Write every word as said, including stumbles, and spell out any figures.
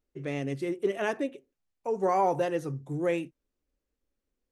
advantage. And, and I think overall that is a great